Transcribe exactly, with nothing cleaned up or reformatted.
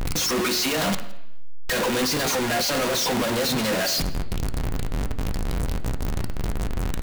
es propicia que comencin a fundar-se noves companyies mineres.